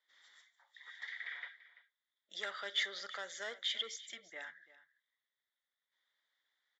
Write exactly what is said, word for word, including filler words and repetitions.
Я хочу заказать через тебя.